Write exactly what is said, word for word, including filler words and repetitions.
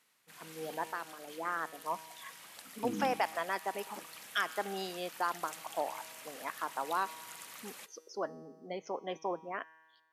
ธรรมเนียมและตามมารยาทเนาะบุฟเฟ่แบบนั้นอาจจะไม่อาจจะมีตามบางคอร์สอย่างเงี้ยค่ะแต่ว่าส่วนในโซนในโซนเนี้ย